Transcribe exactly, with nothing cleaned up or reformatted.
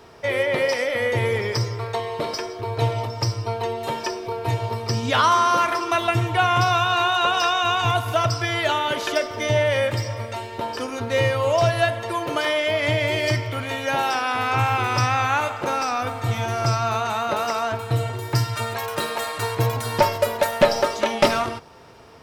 यार मलंगा सब आशके तुरदे ओ एक मैं टुरिया का क्या चीना